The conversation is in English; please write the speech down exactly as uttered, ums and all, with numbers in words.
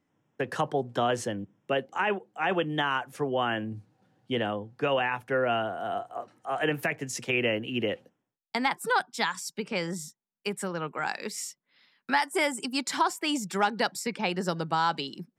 a couple dozen. But I I would not, for one, you know, go after a, a, a, an infected cicada and eat it. And that's not just because it's a little gross. Matt says if you toss these drugged up cicadas on the barbie,